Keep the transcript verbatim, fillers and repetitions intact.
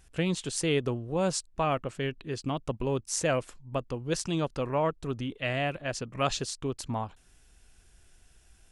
Strange to say, the worst part of it is not the blow itself, but the whistling of the rod through the air as it rushes to its mark.